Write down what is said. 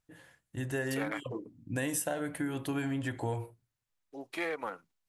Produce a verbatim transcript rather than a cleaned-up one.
E daí, meu, Certo. nem sabe o que o YouTube me indicou. O quê, mano?